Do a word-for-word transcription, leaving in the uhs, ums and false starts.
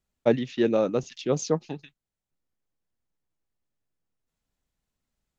qualifier la, la situation.